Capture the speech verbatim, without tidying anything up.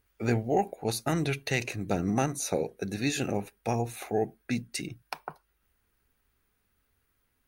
The work was undertaken by Mansell, a division of Balfour Beatty.